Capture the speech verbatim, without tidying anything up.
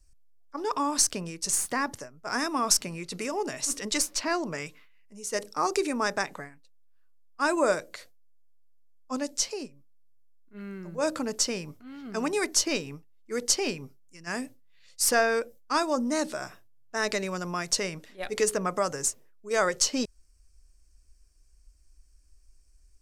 I'm not asking you to stab them, but I am asking you to be honest and just tell me. And he said, I'll give you my background. I work on a team. Mm. I work on a team. Mm. And when you're a team, you're a team, you know? So I will never bag anyone on my team yep. because they're my brothers. We are a team.